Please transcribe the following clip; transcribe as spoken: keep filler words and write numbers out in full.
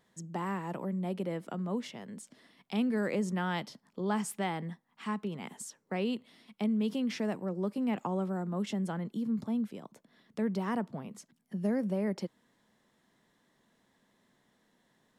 bad or negative emotions. Anger is not less than happiness, right? And making sure that we're looking at all of our emotions on an even playing field. They're data points. They're there to